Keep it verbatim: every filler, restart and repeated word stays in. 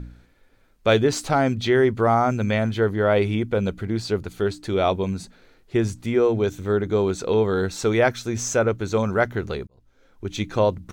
By this time, Jerry Braun, the manager of Uriah Heep and the producer of the first two albums, his deal with Vertigo was over, so he actually set up his own record label, which he called